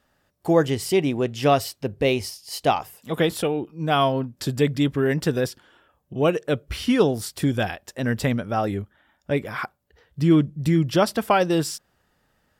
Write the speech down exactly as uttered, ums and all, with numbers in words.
gorgeous city with just the base stuff. Okay, so now to dig deeper into this, what appeals to that entertainment value? Like, do you do you justify this